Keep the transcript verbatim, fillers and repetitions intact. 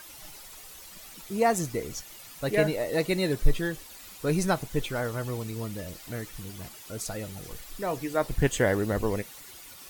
he has his days, like yeah. any like any other pitcher. But he's not the pitcher I remember when he won the American League uh, Cy Young Award. No, he's not the pitcher I remember when he